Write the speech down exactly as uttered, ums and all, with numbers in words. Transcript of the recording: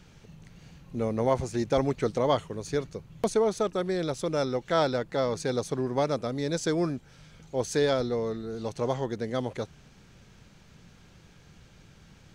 no, nos va a facilitar mucho el trabajo, ¿no es cierto? Se va a usar también en la zona local acá, o sea, en la zona urbana también, es según, o sea, lo, los trabajos que tengamos que hacer.